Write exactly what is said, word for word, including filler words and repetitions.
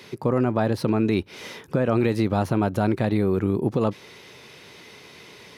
corona virus सम्बन्धी गैर अङ्ग्रेजी भाषामा जानकारीहरू उपलब्ध